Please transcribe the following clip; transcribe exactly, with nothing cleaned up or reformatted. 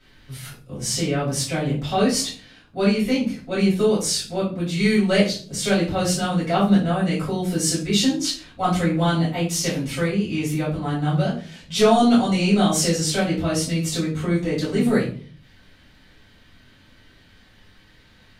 or the C E O of Australia Post. What do you think? What are your thoughts? What would you let Australia Post know and the government know in their call for submissions? one three one eight seven three is the open line number. John on the email says Australia Post needs to improve their delivery.